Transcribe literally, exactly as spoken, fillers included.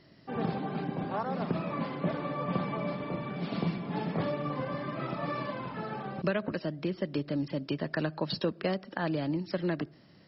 bara kudha saddeet saddeettamii saddeet akka lakkoofsa Itoophiyaatti Xaaliyaaniin sirna